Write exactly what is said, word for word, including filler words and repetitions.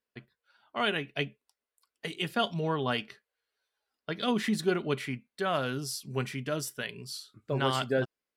like, all right, I, I, it felt more like, like, oh, she's good at what she does when she does things. But not, what she does